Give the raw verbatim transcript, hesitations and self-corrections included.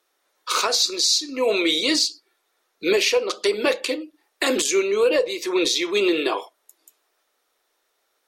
Xas nessen i umeyyez maca neqqim akken amzun nura di twenziwin-nneɣ.